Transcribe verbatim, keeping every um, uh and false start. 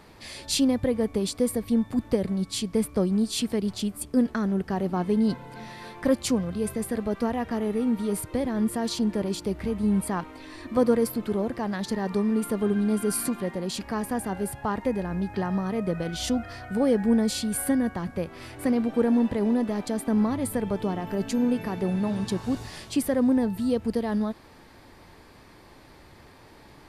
și ne pregătește să fim puternici, destoinici și fericiți în anul care va veni. Crăciunul este sărbătoarea care reînvie speranța și întărește credința. Vă doresc tuturor ca nașterea Domnului să vă lumineze sufletele și casa, să aveți parte de la mic la mare, de belșug, voie bună și sănătate. Să ne bucurăm împreună de această mare sărbătoare a Crăciunului ca de un nou început și să rămână vie puterea noastră